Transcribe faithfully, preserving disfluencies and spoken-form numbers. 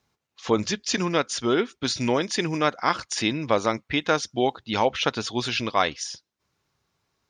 Von siebzehnhundertzwölf bis neunzehnhundertachtzehn war Sankt Petersburg die Hauptstadt des Russischen Reichs.